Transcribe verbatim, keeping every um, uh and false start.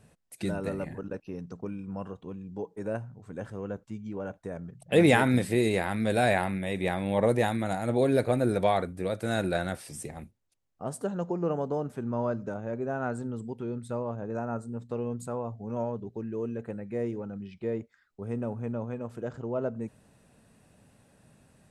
لا جدا لا لا، يعني. بقول لك ايه، انت كل مره تقول لي البق ده وفي الاخر ولا بتيجي ولا بتعمل، انا عيب يا زهقت عم، في منك. ايه يا عم؟ لا يا عم، عيب يا عم، المره دي يا عم، انا انا بقول لك انا اللي بعرض دلوقتي، انا اللي هنفذ يا عم. اصل احنا كل رمضان في الموال ده يا جدعان، عايزين نظبطه يوم سوا يا جدعان، عايزين نفطروا يوم سوا ونقعد، وكل يقول لك انا جاي وانا مش جاي، وهنا وهنا وهنا، وفي الاخر ولا بن